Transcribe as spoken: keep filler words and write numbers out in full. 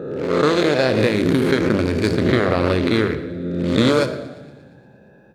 Earlier that day, two fishermen had disappeared on Lake Erie.